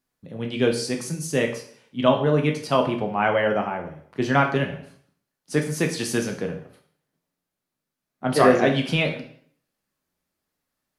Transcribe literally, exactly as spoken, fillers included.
And when you go six and six, you don't really get to tell people my way or the highway because you're not good enough. Six and six just isn't good enough. I'm sorry, I, you can't.